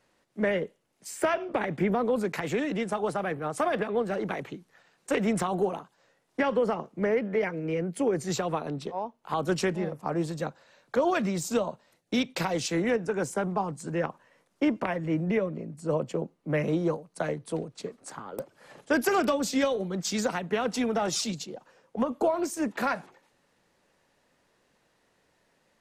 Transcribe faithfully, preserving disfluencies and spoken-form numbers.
每三百平方公尺，凯旋就一定超过三百平方，三百平方公尺要一百平，这已经超过了。要多少？每两年做一次消防安检。哦，好，这确定了，法律是这样。可问题是哦，以凯旋院这个申报资料，一百零六年之后就没有再做检查了。所以这个东西哦，我们其实还不要进入到细节啊，我们光是看。